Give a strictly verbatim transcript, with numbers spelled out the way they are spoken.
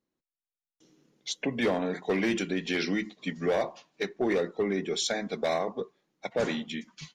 Studiò nel collegio dei Gesuiti di Blois e poi al collegio Sainte-Barbe a Parigi.